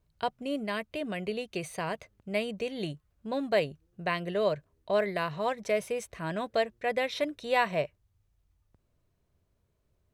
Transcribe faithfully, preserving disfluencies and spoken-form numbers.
अपनी नाट्य मंडली के साथ नई दिल्ली, मुंबई, बैंगलोर और लाहौर जैसे स्थानों पर प्रदर्शन किया है।